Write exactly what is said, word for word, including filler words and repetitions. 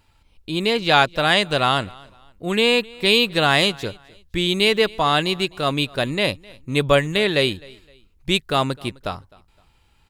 इ'नें यात्राएं दरान उ'नें केईं ग्राएं च पीने दे पानी दी कमी कन्नै निब्बड़ने लेई बी कम्म कीता।